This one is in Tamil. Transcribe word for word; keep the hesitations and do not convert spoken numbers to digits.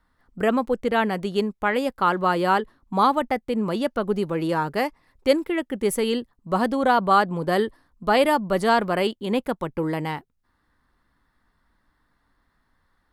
பிரம்மபுத்திரா நதியின் பழைய கால்வாயால் மாவட்டத்தின் மையப்பகுதி வழியாக தென்கிழக்கு திசையில் பஹதூராபாத் முதல் பைராப் பஜார் வரை இணைக்கப்பட்டுள்ளன.